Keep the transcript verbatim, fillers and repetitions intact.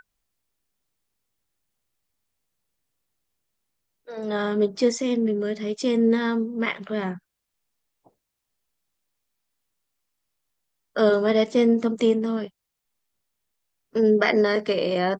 Ừ, à, mình chưa xem, mình mới thấy trên à, mạng thôi à. Ờ, mới thấy trên thông tin thôi. Ừ, bạn à, kể à,